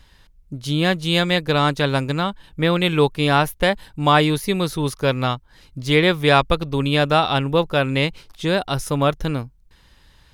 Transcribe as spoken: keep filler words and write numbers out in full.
जि'यां-जि'यां में ग्रां चा लंघनां, में उ'नें लोकें आस्तै मायूसी मसूस करनां जेह्ड़े व्यापक दुनिया दा अनुभव करने च असमर्थ न।